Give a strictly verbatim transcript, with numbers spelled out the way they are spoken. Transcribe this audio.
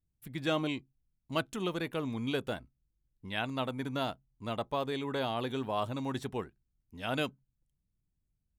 traffic ജാമിൽ മറ്റുള്ളവരെക്കാൾ മുന്നിലെത്താൻ ഞാൻ നടന്നിരുന്ന നടപ്പാതയിലൂടെ ആളുകൾ വാഹനമോടിച്ചപ്പോൾ ഞാന്